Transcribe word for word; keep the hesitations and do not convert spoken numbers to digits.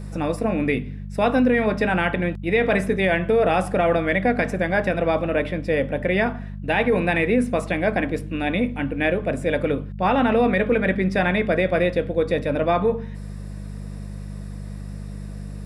అవసరం ఉంది. స్వాతంత్ర్యం వచ్చిన నాటి నుంచి ఇదే పరిస్థితి అంటూ రాసుకు రావడం వెనుక ఖచ్చితంగా చంద్రబాబును రక్షించే ప్రక్రియ దాగి ఉందనేది స్పష్టంగా కనిపిస్తుందని అంటున్నారు పరిశీలకులు. పాలనలో మెరుపులు మెరిపించానని పదే పదే చెప్పుకొచ్చే చంద్రబాబు